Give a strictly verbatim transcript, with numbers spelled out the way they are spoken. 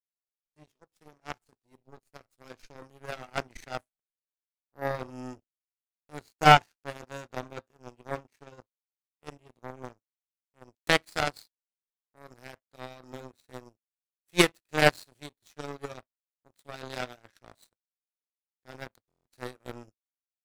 achtzehnhundertzehnundachtzig die Geburtstag schon wieder angeschafft. Und ist da später damit in den Grundschule hingedrungen in Texas und hat da neunzehn vierte Klasse, vierte Schuljahr und zwei Jahre erschossen. Dann hat er in